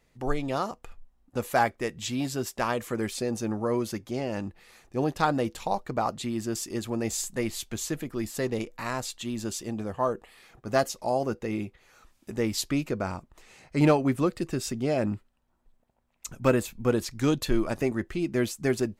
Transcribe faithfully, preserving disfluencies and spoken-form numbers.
bring up the fact that Jesus died for their sins and rose again. The only time they talk about Jesus is when they they specifically say they asked Jesus into their heart, but that's all that they they speak about. And, you know, we've looked at this again, but it's but it's good to, I think, repeat. There's there's a